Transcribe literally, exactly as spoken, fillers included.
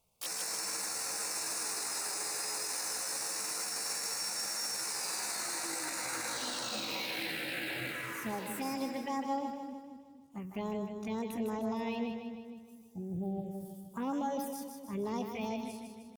So the sound of the bevel, I've gone down to my line, mm-hmm. almost a knife edge.